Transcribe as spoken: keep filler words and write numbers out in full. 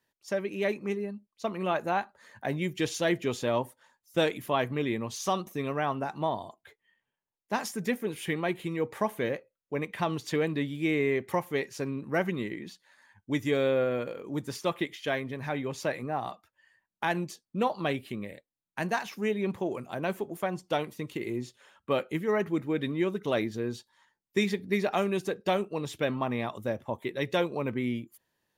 seventy-eight million, something like that. And you've just saved yourself thirty-five million or something around that mark. That's the difference between making your profit when it comes to end of year profits and revenues with your, with the stock exchange and how you're setting up, and not making it. And that's really important. I know football fans don't think it is, but if you're Ed Woodward and you're the Glazers, these are, these are owners that don't want to spend money out of their pocket. They don't want to be